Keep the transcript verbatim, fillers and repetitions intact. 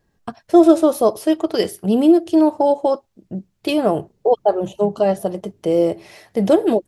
あ、そうそうそうそう、そういうことです。耳抜きの方法っていうのを多分紹介されてて、で、どれも